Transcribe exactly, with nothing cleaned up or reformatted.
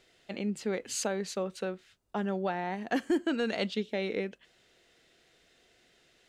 went into it so sort of unaware and uneducated.